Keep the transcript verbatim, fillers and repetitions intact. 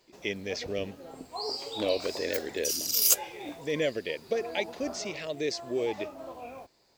in this room? No, but they never did. They never did. But I could see how this would